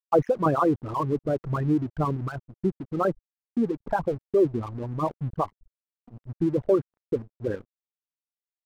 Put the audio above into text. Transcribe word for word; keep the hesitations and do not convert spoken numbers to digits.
I shut my eyes now and look back to my native town in Massachusetts, and I see the cattle showground on Mountain Top. You can see the horse fence there.